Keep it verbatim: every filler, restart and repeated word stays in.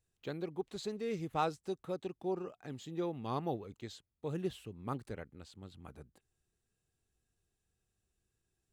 چنٛدرٛگُپت سٕنٛدِ حِفاظتہٕ خٲطرٕ کوٚر أمہِ سٕنٛدٮ۪و مامو٘ أکِس پٔہلِس سوٗ منٛگتہٕ رٹنس منٛز مدد۔